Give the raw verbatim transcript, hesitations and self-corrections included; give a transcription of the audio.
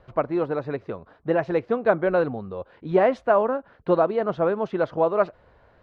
partidos de la selección, de la selección campeona del mundo. Y a esta hora todavía no sabemos si las jugadoras